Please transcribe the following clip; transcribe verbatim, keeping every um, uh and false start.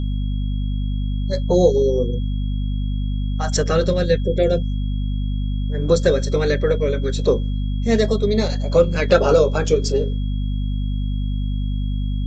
ও ও, আচ্ছা তাহলে তোমার ল্যাপটপটা ওটা আমি বুঝতে পারছি, তোমার ল্যাপটপে প্রবলেম করছে তো। হ্যাঁ দেখো, তুমি না এখন একটা ভালো অফার চলছে।